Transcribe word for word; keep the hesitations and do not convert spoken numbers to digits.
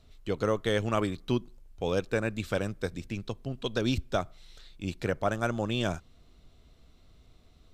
Yo creo que es una virtud poder tener diferentes, distintos puntos de vista y discrepar en armonía.